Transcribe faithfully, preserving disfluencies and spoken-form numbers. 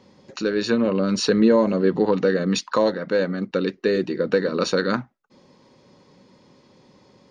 Ketlevi sõnul on Semjonovi puhul tegemist K G B mentaliteediga tegelasega.